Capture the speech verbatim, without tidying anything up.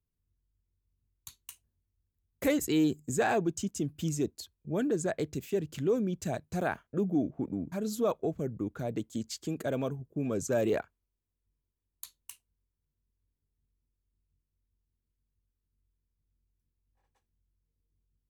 Kai tsaye za a bi titin P Z wanda za a yi tafiyar kilomita tara da ɗigo huɗu har zuwa Ƙofar Doka da ke cikin ƙaramar hukumar Zaria.